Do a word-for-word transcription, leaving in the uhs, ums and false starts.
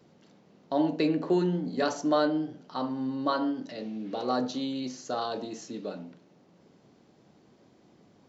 Ong Teng Koon Yusman Aman and Balaji Sadasivan